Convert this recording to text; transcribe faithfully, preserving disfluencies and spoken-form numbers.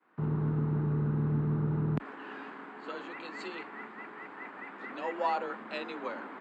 So as you can see, no water anywhere.